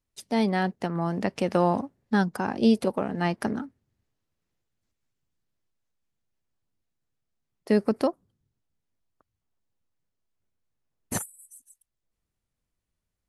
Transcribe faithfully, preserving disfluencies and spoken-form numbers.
行きたいなって思うんだけど、なんかいいところないかな。どういうこと？